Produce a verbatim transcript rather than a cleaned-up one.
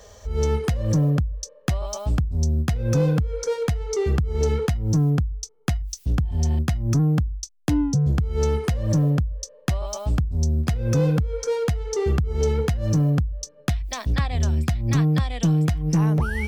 Not, not at all. Not, not at all. I mean,